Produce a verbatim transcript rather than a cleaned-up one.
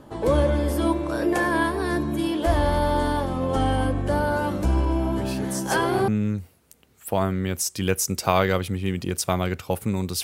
Vor allem jetzt die letzten Tage habe ich mich mit ihr zweimal getroffen und es